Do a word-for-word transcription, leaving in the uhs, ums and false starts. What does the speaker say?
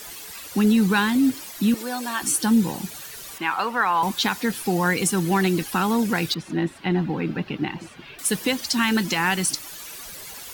When you run, you will not stumble. Now, overall, chapter four is a warning to follow righteousness and avoid wickedness. It's the fifth time a dad is